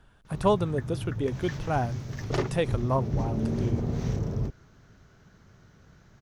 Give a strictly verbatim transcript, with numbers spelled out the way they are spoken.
I told him that this would be a good plan, but it would take a long while to do.